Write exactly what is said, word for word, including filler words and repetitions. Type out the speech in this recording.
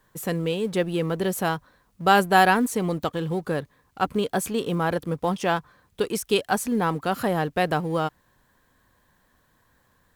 سن میں جب یہ مدرسہ بازداران سے منتقل ہو کر اپنی اصلی عمارت میں پہنچا تو اس کے اصل نام کا خیال پیدا ہوا ۔